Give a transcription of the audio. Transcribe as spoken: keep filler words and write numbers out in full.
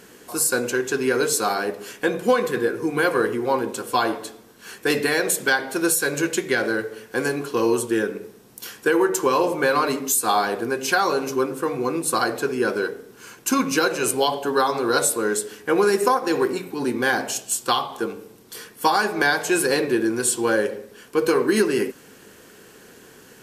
the center to the other side and pointed at whomever he wanted to fight. They danced back to the center together and then closed in. There were twelve men on each side, and the challenge went from one side to the other. Two judges walked around the wrestlers, and when they thought they were equally matched, stopped them. Five matches ended in this way, but the really